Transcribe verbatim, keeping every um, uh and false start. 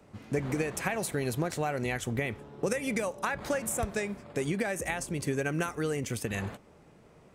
The, the title screen is much louder than the actual game. Well, there you go. I played something that you guys asked me to that I'm not really interested in.